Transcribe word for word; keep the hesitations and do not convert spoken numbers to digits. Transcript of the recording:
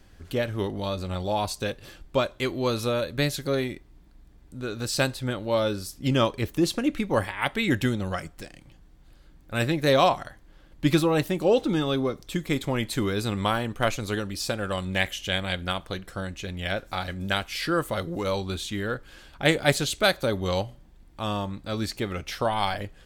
forget who it was, and I lost it. But it was uh, basically the the sentiment was, you know, if this many people are happy, you're doing the right thing, and I think they are. Because what I think ultimately what two K twenty-two is, and my impressions are going to be centered on next gen. I have not played current gen yet. I'm not sure if I will this year. I, I suspect I will, um, at least give it a try.